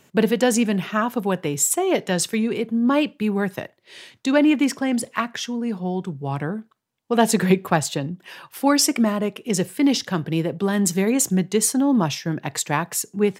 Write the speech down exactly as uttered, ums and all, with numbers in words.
But if it does even half of what they say it does for you, it might be worth it. Do any of these claims actually hold water? Well, that's a great question. Four Sigmatic is a Finnish company that blends various medicinal mushroom extracts with